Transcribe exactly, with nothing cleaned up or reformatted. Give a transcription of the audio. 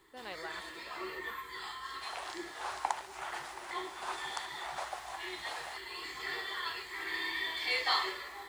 Then I laughed about it.